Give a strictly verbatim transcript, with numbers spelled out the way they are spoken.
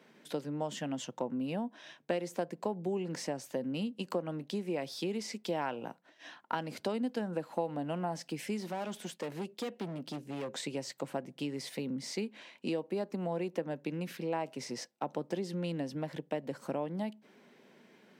στο δημόσιο νοσοκομείο, περιστατικό bullying σε ασθενή, οικονομική διαχείριση και άλλα. Ανοιχτό είναι το ενδεχόμενο να ασκηθεί εις βάρος του στεβή και ποινική δίωξη για συκοφαντική δυσφήμιση, η οποία τιμωρείται με ποινή φυλάκισης από τρεις μήνες μέχρι πέντε χρόνια